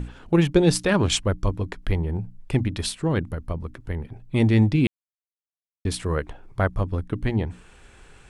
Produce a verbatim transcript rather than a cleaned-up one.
What has been established by public opinion can be destroyed by public opinion, and indeed destroyed by public opinion.